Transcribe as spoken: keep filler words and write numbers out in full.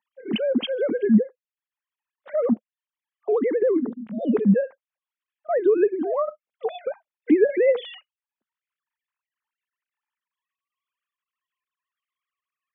عايز اقول لك هو تحفه. ايه ده ليش؟